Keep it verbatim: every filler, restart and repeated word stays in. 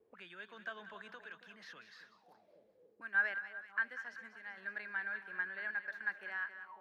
Que yo he contado un poquito, pero ¿quiénes sois? Bueno, a ver, antes has mencionado el nombre Imanol, que Imanol era una persona que era